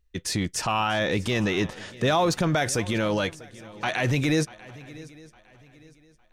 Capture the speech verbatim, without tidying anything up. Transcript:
to tie again. They it, they always come back. It's like, you know, like I, I think it is.